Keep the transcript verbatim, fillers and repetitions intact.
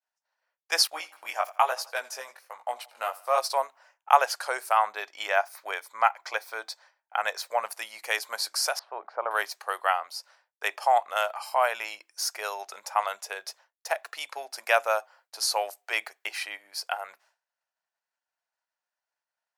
This week we have Alice Bentinck from Entrepreneur First on. Alice co-founded E F with Matt Clifford, and it's one of the U K's most successful accelerator programs. They partner highly skilled and talented tech people together to solve big issues, and